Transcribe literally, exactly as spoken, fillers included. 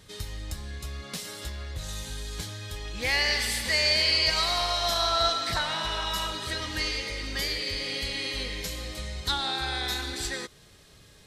Yes, they all come to meet me.